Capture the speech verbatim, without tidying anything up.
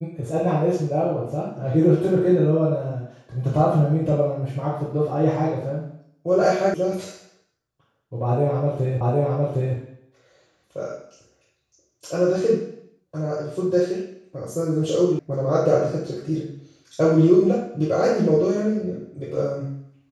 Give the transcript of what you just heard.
اسألني عن اسمي الأول صح؟ أكيد قُلت له كده اللي هو أنا أنت تعرف أنا مين، طب أنا مش معاك في الدفعة أي حاجة فاهم؟ ولا أي حاجة طلعت. وبعدين عملت إيه؟ بعدين عملت إيه؟ فأنا داخل، أنا المفروض داخل أصلا ده مش أول، وأنا معدي على دكاترة كتير. أول يوم لأ بيبقى عادي الموضوع يعني بيبقى